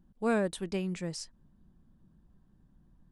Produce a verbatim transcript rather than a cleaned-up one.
Words were dangerous.